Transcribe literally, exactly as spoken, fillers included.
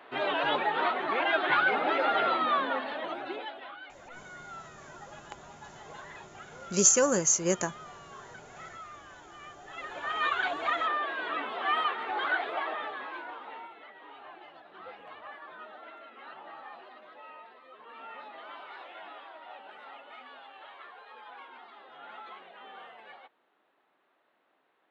Веселая Света.